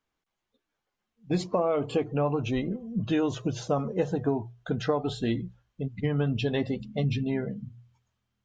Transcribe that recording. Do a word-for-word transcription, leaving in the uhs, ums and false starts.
This biotechnology deals with some ethical controversy in human genetic engineering.